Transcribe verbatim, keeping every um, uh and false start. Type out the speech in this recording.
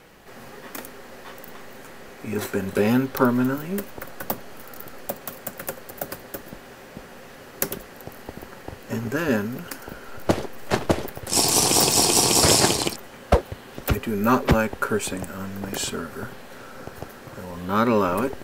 He has been banned permanently. And then I do not like cursing on my server. I will not allow it.